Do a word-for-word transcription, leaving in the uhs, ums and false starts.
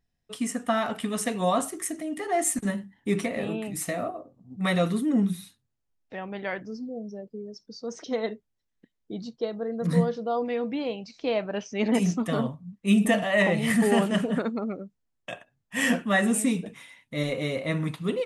que você tá, o que você gosta e que você tem interesse, né? E o que é, o que- Sim, isso é o melhor dos mundos. é o melhor dos mundos, é o que as pessoas querem. E de quebra ainda vou ajudar o meio ambiente. Quebra, assim, né? Só Então, então, é. como um bônus. Mas assim, é, é, é muito bonito